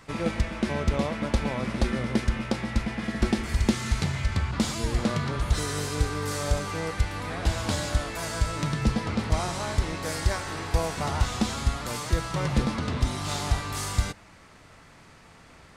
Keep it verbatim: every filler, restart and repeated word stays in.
Just hold up and walk you. Người làm một xưa một nhà khói cây nhắc vô vàng và chiếc mắt